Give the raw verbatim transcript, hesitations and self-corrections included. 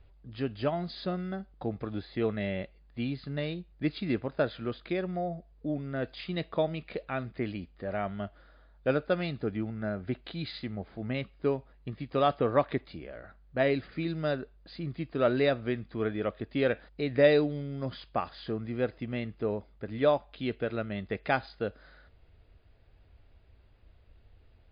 Joe Johnston, con produzione Disney, decide di portare sullo schermo un cinecomic ante litteram, l'adattamento di un vecchissimo fumetto intitolato Rocketeer. Beh, il film si intitola Le avventure di Rocketeer ed è uno spasso, è un divertimento per gli occhi e per la mente. Cast